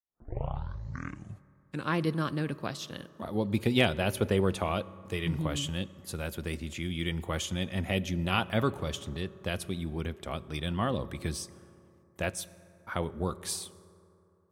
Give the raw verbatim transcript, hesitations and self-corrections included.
And I did not know to question it. Right. Well, because, yeah, that's what they were taught. They didn't mm-hmm. question it. So that's what they teach you. You didn't question it. And had you not ever questioned it, that's what you would have taught Lita and Marlo, because that's how it works.